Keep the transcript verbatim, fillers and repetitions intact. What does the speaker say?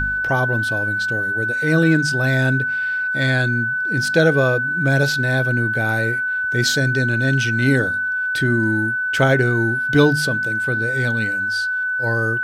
problem-solving story where the aliens land, and instead of a Madison Avenue guy, they send in an engineer to try to build something for the aliens or